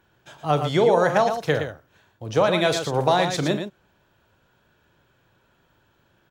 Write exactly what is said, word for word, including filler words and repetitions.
of, of your health care. Well, joining, joining us to provide, provide some in